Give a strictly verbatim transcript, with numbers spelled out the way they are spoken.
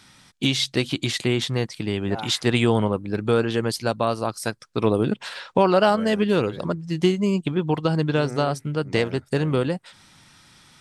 İşteki işleyişini etkileyebilir. Ya, İşleri yoğun olabilir. Böylece mesela bazı aksaklıklar olabilir. Oraları evet anlayabiliyoruz. Ama öyle. de- dediğin gibi burada hani biraz daha Hı-hı. aslında devletlerin Evet. böyle